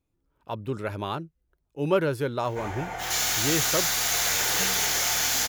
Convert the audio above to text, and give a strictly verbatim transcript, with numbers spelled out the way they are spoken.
عبد الرحمن، عمر رضی اللہ عنہم، یہ سب